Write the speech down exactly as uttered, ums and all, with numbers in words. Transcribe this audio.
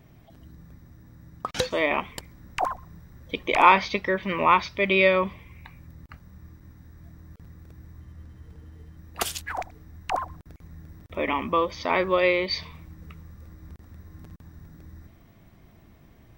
So yeah. Take the eye sticker from the last video. Put it on both sideways.